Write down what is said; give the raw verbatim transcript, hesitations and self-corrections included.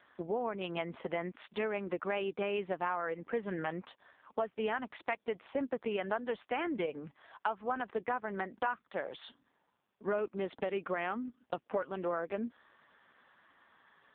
warning incidents during the gray days of our imprisonment was the unexpected sympathy and understanding of one of the government doctors, wrote Miss Betty Graham of Portland, Oregon.